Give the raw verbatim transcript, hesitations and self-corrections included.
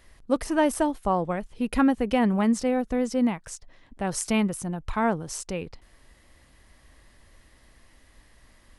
Look to thyself, Falworth, he cometh again Wednesday or Thursday next. Thou standest in a parlous state.